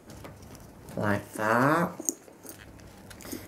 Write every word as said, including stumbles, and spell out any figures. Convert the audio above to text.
ลายฟ้า